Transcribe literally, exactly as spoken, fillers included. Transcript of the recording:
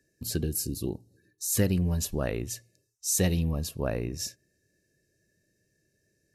词的词组 setting one's ways setting one's ways